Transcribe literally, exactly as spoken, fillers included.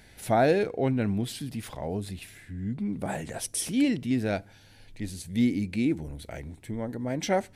Fall und dann musste die Frau sich fügen, weil das Ziel dieser, dieses W E G, Wohnungseigentümergemeinschaft,